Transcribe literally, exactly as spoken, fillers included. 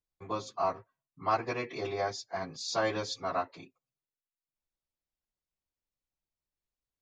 members are Margaret Elias and Cyrus Naraki.